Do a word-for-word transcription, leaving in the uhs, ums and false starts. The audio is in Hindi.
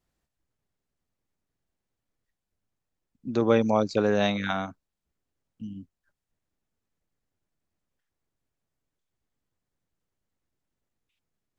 दुबई मॉल चले जाएंगे, हाँ। हम्म।